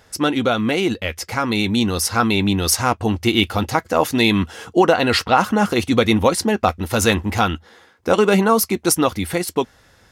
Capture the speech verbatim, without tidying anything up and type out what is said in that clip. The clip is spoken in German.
dass man über mail at kame dash hame dash h punkt de Kontakt aufnehmen oder eine Sprachnachricht über den Voicemail-Button versenden kann. Darüber hinaus gibt es noch die Facebook-